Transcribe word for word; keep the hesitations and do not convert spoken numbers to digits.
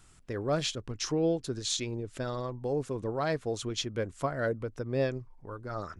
They rushed a patrol to the scene and found both of the rifles which had been fired, but the men were gone.